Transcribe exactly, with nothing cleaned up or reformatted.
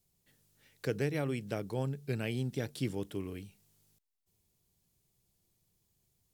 Căderea lui Dagon înaintea chivotului.